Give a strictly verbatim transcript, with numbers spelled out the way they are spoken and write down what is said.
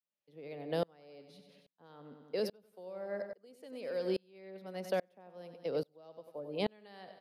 Is what you're gonna know my age. Um, it was before, at least in the early years when they started traveling, it was well before the internet,